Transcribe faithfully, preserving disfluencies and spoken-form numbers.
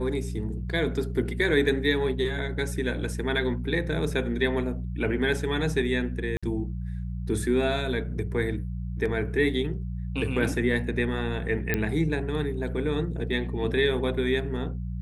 Buenísimo. Claro, entonces, porque claro, ahí tendríamos ya casi la, la semana completa, o sea, tendríamos la, la primera semana sería entre tu, tu ciudad, la- después el tema del trekking, después Ujú. sería este tema en, en las islas, ¿no? En Isla Colón, habrían como tres o cuatro días más.